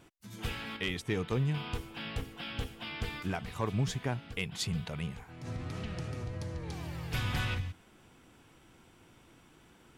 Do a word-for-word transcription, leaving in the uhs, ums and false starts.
Este otoño, la mejor música en sintonía.